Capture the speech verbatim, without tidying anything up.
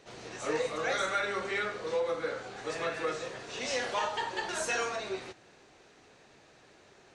Are we gonna marry you here or over there? That's my question. Here, but the ceremony will be